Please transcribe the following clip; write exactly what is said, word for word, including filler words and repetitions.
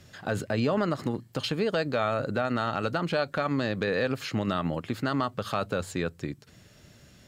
אז היום אנחנו, תחשבי רגע, דנה, על אדם שהיה קם ב-אלף ושמונה מאות, לפני המהפכה התעשייתית.